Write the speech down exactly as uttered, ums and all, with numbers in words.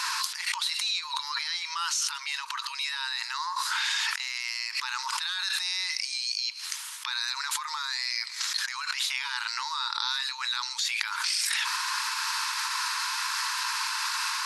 es positivo, como que hay más también oportunidades, ¿no? Eh, para mostrarte y, y para de alguna forma de, de golpe llegar, ¿no? A, a algo en la música.